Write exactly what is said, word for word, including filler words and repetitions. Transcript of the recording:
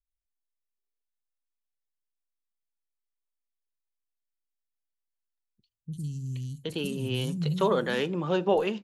Thế thì Thế thì chạy chốt ở đấy nhưng mà hơi vội ấy.